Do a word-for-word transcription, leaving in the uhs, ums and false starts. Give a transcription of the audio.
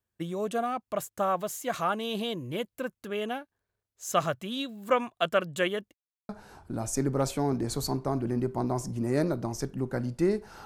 योजनाप्रस्तावस्य हानेः नेतृत्वेन सः तीव्रम् अतर्जयत्। La célébration des soixante ans de l'indépendance guinéenne dans cette localité